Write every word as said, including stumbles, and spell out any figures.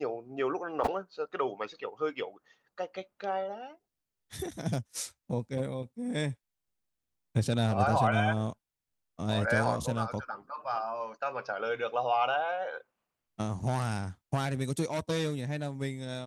nhiều nhiều lúc nó nóng á, cái đầu của mày sẽ kiểu hơi kiểu cay cay cay đấy. Ok ok. Để xem nào, để ta xem nào. Rồi, cho xem nào có đẳng cấp vào, tao mà trả lời được là hòa đấy. À, hòa, hòa thì mình có chơi o tê không nhỉ? Hay là mình